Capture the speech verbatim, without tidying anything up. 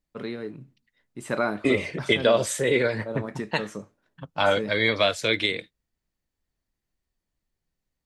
río y, y cerraba el Y, juego. y todos Era, se iban. era muy chistoso. A, a Sí. mí me pasó que